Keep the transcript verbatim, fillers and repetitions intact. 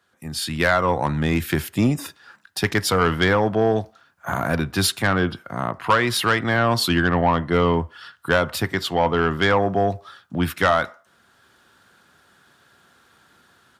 in Seattle on May fifteenth. Tickets are available uh, at a discounted uh, price right now, so you're going to want to go grab tickets while they're available. We've got